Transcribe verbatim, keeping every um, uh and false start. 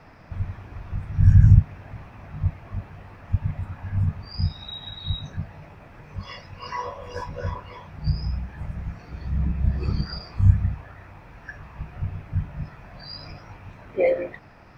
Get it.